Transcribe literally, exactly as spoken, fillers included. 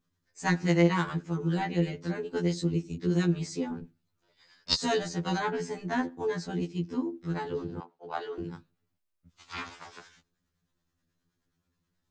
se accederá al formulario electrónico de solicitud de admisión. Solo se podrá presentar una solicitud por alumno o alumna.